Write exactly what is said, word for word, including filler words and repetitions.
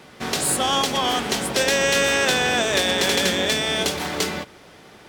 Someone who's there.